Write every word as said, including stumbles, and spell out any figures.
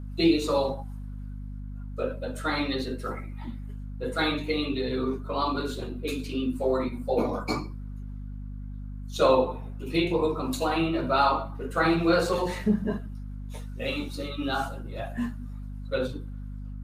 diesel, but a train is a train. The train came to Columbus in eighteen forty-four. So the people who complain about the train whistles, they ain't seen nothing yet. Because